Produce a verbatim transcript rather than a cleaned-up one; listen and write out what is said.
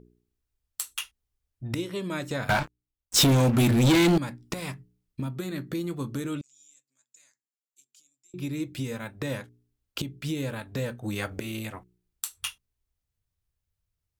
Diki macha chingo birien matek ma bene pinyo bedo liet matek ikin digri piera dek ki piera dek wi abiro.